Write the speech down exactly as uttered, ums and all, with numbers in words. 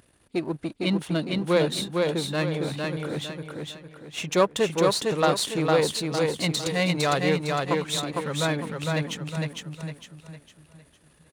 It would be infinitely worse to have known you were Christian. She dropped her voice the last few words, entertaining the idea of hypocrisy for a moment, connection, connection, connection.